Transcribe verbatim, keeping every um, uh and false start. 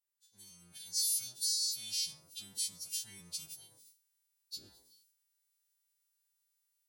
uh, a cessation due to the train delay.